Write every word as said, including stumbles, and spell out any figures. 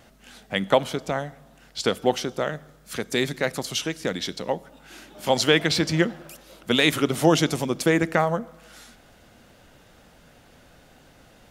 Henk Kamp zit daar, Stef Blok zit daar, Fred Teven kijkt wat verschrikt, ja die zit er ook. Frans Wekers zit hier. We leveren de voorzitter van de Tweede Kamer.